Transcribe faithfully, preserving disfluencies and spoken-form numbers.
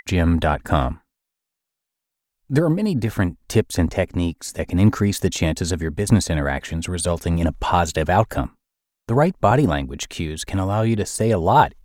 gym dot com. There are many different tips and techniques that can increase the chances of your business interactions resulting in a positive outcome. The right body language cues can allow you to say a lot